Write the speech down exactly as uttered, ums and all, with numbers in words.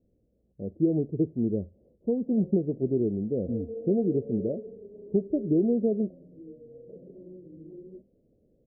어, 비염을 토했습니다. 서울신문에서 보도를 했는데 음. 제목이 이렇습니다. 조폭 뇌물 사진